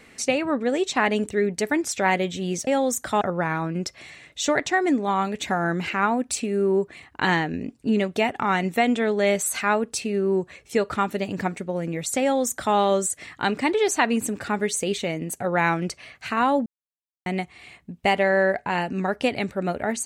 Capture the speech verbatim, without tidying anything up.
Today, we're really chatting through different strategies sales call around short-term and long-term, how to, um, you know, get on vendor lists, how to feel confident and comfortable in your sales calls, um, kind of just having some conversations around how we can better uh, market and promote ourselves